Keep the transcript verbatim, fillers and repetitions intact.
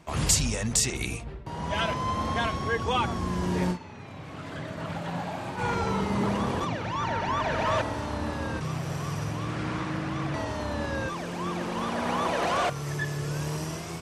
on T N T. Got him. Got him. Three o'clock. Yeah.